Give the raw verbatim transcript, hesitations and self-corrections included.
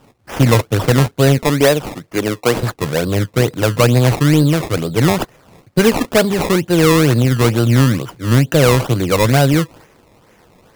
si las personas pueden cambiar, si tienen cosas que realmente las dañan a sí mismas o a los demás. Pero ese cambio siempre debe venir de ellos mismos, nunca debes obligar a nadie.